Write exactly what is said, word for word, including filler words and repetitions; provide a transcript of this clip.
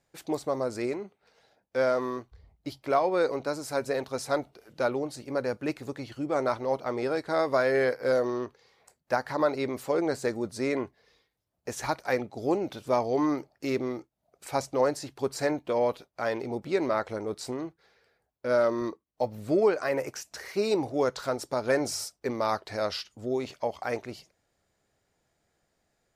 muss man mal sehen. Ähm, ich glaube, und das ist halt sehr interessant, da lohnt sich immer der Blick wirklich rüber nach Nordamerika, weil ähm, da kann man eben Folgendes sehr gut sehen. Es hat einen Grund, warum eben fast neunzig Prozent dort einen Immobilienmakler nutzen, ähm, obwohl eine extrem hohe Transparenz im Markt herrscht, wo ich auch eigentlich